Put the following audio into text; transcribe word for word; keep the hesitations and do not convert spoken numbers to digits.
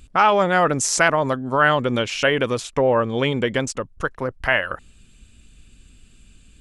I went out and sat on the ground in the shade of the store and leaned against a prickly pear.